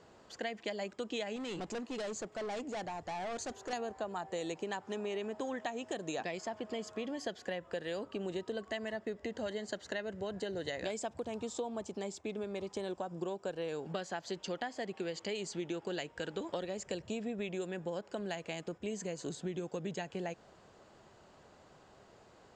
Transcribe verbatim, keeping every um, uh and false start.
Subscribe किया, like तो किया ही नहीं। मतलब कि गाइस सबका लाइक ज्यादा आता है और सब्सक्राइबर कम आते हैं, लेकिन आपने मेरे में तो उल्टा ही कर दिया। गाइस आप इतना स्पीड में सब्सक्राइब कर रहे हो कि मुझे तो लगता है मेरा फिफ्टी थाउजेंड सब्सक्राइबर बहुत जल्द हो जाएगा। गाइस आपको थैंक यू सो मच, इतना स्पीड में मेरे चैनल को आप ग्रो कर रहे हो। बस आपसे छोटा सा रिक्वेस्ट है, इस वीडियो को लाइक कर दो। और गाइस कल की भी वीडियो में बहुत कम लाइक आए, तो प्लीज गाइस उस वीडियो को भी जाके लाइक